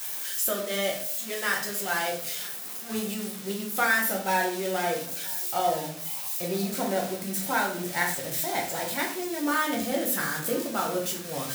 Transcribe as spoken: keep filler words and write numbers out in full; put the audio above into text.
so that you're not just like, when you when you find somebody, you're like, oh, and then you come up with these qualities after the fact. Like, hack in your mind ahead of time. Think about what you want.